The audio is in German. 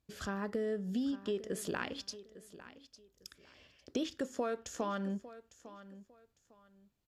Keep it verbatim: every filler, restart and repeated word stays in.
Frage, wie geht es leicht? Dicht gefolgt von